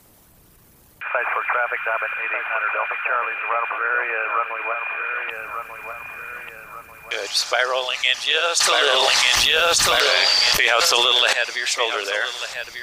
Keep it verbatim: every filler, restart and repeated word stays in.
Site for traffic, dive at eighty-eight hundred Delta Charlie's around area, runway one, area, runway one, area, runway one. Good, spiraling in just a little, in just a little. See how it's a little ahead of your shoulder there.